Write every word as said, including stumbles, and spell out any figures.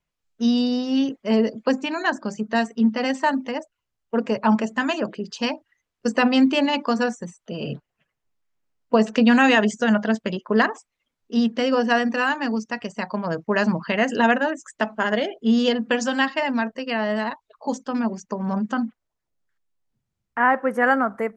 Y eh, pues tiene unas cositas interesantes, porque aunque está medio cliché, pues también tiene cosas, este, pues que yo no había visto en otras películas. Y te digo, o sea, de entrada me gusta que sea como de puras mujeres. La verdad es que está padre. Y el personaje de Marta Gareda justo me gustó un montón. Ay, pues ya la anoté